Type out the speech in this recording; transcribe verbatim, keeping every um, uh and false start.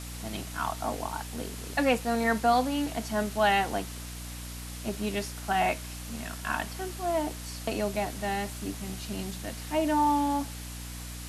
thinning out a lot lately. Okay, so when you're building a template, like if you just click, you know, add template, you'll get this. You can change the title.